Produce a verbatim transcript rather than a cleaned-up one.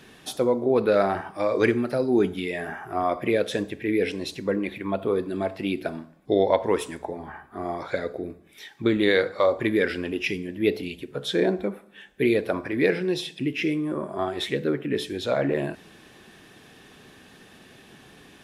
С того года в ревматологии при оценке приверженности больных ревматоидным артритом по опроснику ХЭАКу были привержены лечению две трети пациентов. При этом приверженность лечению исследователи связали